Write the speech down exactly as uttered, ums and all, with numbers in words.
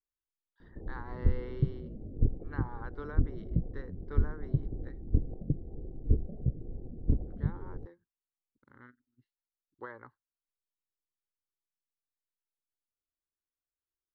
Ay, nada, tú la viste, tú la viste. Ya te... Mm, bueno.